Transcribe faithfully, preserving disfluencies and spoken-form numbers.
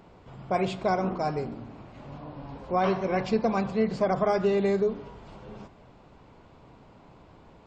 పరిష్కారం కాలేదు. వారికి రక్షిత మంచినీటి సరఫరా చేయలేదు.